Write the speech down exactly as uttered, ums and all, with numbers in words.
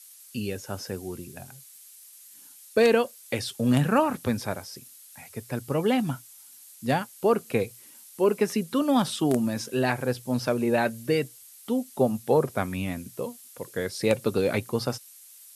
y esa seguridad. Pero es un error pensar así. Es que está el problema, ¿ya? ¿Por qué? Porque si tú no asumes la responsabilidad de tu comportamiento, porque es cierto que hay cosas